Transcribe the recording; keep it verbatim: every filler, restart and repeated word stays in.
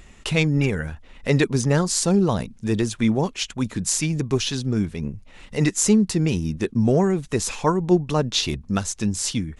came nearer, and it was now so light that as we watched we could see the bushes moving, and it seemed to me that more of this horrible bloodshed must ensue